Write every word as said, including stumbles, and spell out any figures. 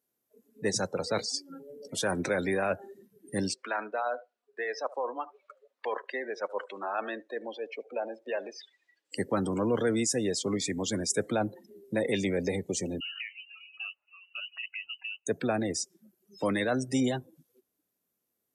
desatrasarse. O sea, en realidad el plan da de esa forma porque desafortunadamente hemos hecho planes viales que cuando uno los revisa, y eso lo hicimos en este plan, el nivel de ejecución es... Este plan es poner al día